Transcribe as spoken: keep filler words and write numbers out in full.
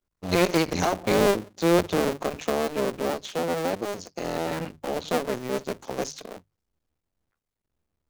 It, it help you to, to control your blood sugar levels and also reduce the cholesterol.